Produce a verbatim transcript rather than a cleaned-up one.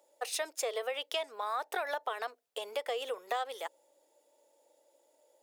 വർഷം ചെലവഴിക്കാൻ മാത്രമുള്ള പണം എന്റെ കയ്യിൽ ഉണ്ടാവില്ല.